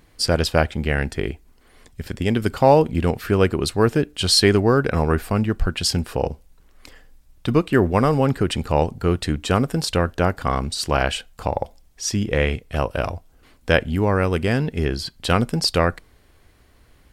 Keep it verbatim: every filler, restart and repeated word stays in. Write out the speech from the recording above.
Satisfaction guarantee. If at the end of the call you don't feel like it was worth it, just say the word and I'll refund your purchase in full. To book your one-on-one coaching call, go to jonathансtark.com slash call, C A L L. That U R L again is Jonathan Stark.